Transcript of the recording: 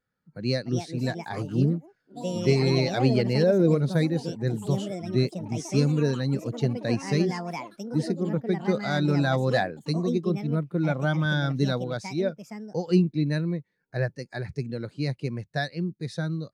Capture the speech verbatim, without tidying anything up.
María María Lucila Lucila Aguín, Aguín, de de Avellaneda, de Avellaneda, Buenos Aires, del del dos dos de de diciembre diciembre del año ochenta y seis. Dice con respecto a lo laboral, ¿tengo que continuar con la rama de la abogacía o inclinarme a la tec a las tecnologías que me están empezando